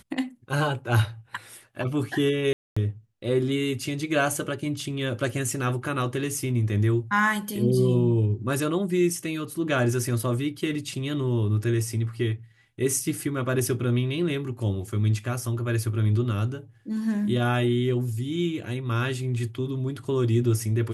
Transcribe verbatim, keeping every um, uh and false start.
Ah, tá. É porque ele tinha de graça pra quem tinha, para quem assinava o canal Telecine, entendeu? Ah, entendi. Eu, mas eu não vi se tem em outros lugares, assim, eu só vi que ele tinha no, no Telecine, porque esse filme apareceu pra mim, nem lembro como, foi uma indicação que apareceu pra mim do nada. E Uhum. aí eu vi a imagem de tudo muito colorido, assim, depois